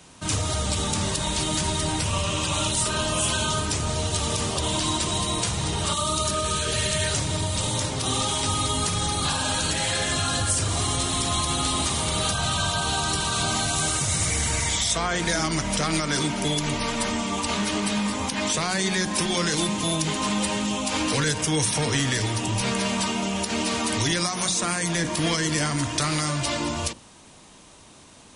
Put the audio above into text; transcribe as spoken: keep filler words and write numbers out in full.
Sai le amatanga le upu, sai le tua le upu, o le tua fo'i le upu. O ia lava sai le tua i le amatanga,